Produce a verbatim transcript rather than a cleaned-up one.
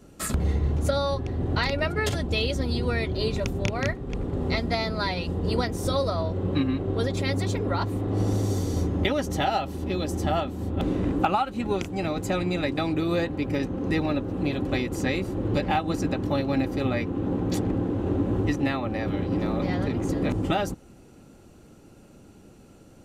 So I remember the days when you were at age of four, and then like you went solo. Mm-hmm. Was the transition rough? It was tough. It was tough. A lot of people, you know, telling me like don't do it because they want me to play it safe. But I was at the point when I feel like it's now or never, you know. Yeah, that makes sense. Plus.